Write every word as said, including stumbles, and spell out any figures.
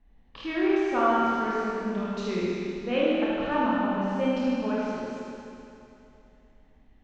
Curious silence for a second or two, then a clamour of assenting voices.